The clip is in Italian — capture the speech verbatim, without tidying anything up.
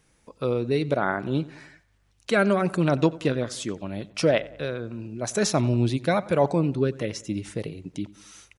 eh, dei brani che hanno anche una doppia versione, cioè eh, la stessa musica però con due testi differenti.